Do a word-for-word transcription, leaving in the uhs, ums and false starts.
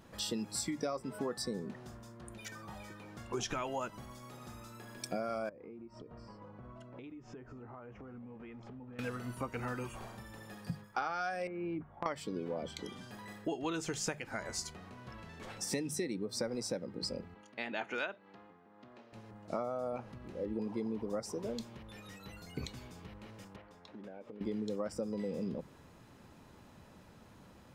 in two thousand fourteen. Which got what? Uh, eighty-six. eighty-six is their highest rated movie, and it's a movie I never even fucking heard of. I partially watched it. What What is her second highest? Sin City with seventy-seven percent. And after that? Uh, are you gonna give me the rest of them? You're not gonna give me the rest of them in the...